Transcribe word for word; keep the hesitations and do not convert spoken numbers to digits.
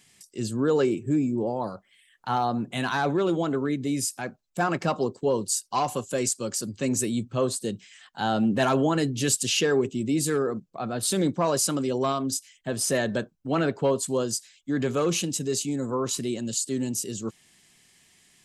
is really who you are. Um, and I really wanted to read these. I found a couple of quotes off of Facebook, some things that you posted um, that I wanted just to share with you. These are, I'm assuming probably some of the alums have said, but one of the quotes was, "Your devotion to this university and the students is